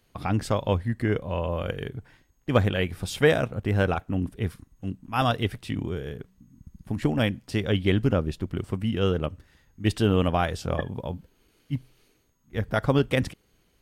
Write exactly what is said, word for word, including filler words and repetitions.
rancer og hygge, og øh, det var heller ikke for svært, og det havde lagt nogle, eff- nogle meget, meget effektive øh, funktioner ind til at hjælpe dig, hvis du blev forvirret, eller mistede noget undervejs, og, og i, ja, der er kommet ganske